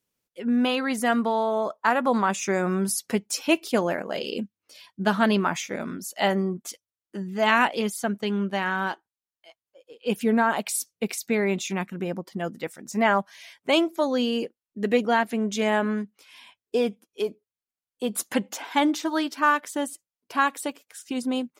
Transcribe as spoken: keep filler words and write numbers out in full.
may resemble edible mushrooms, particularly the honey mushrooms. And that is something that if you're not ex- experienced, you're not going to be able to know the difference. Now, thankfully, the Big Laughing Jim, it it it's potentially toxic, toxic, excuse me,